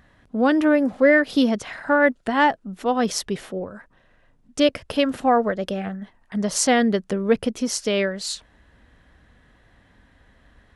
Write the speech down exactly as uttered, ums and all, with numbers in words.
wondering where he had heard that voice before. Dick came forward again and ascended the rickety stairs.